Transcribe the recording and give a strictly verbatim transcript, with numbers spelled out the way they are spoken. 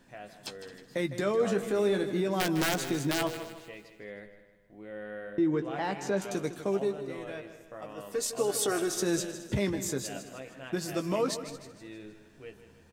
A Doge affiliate of Elon Musk is now Shakespeare. We're with access to the coded data of the fiscal services payment system. This is the most